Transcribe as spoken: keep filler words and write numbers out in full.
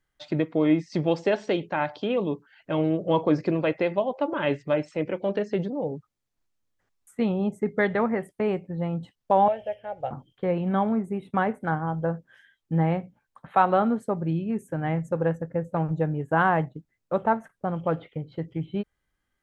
que depois, se você aceitar aquilo, é um- uma coisa que não vai ter volta mais, vai sempre acontecer de novo. Sim, se perder o respeito, gente, pode acabar, porque aí não existe mais nada, né? Falando sobre isso, né, sobre essa questão de amizade, eu estava escutando um podcast esses dias